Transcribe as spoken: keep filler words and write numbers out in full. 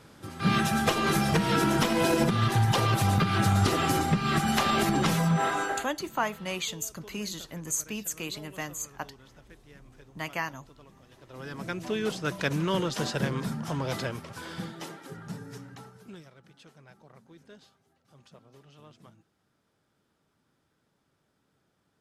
twenty-five nations competed in the speed skating events at Nagano.